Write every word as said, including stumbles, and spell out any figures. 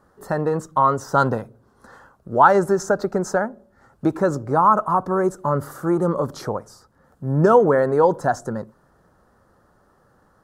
attendance on Sunday. Why is this such a concern? Because God operates on freedom of choice. Nowhere in the Old Testament